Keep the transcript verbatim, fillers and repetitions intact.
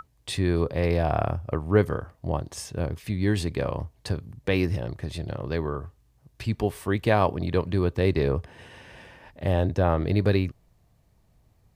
to a uh, a river once uh, a few years ago to bathe him because, you know, they were people freak out when you don't do what they do. And um, anybody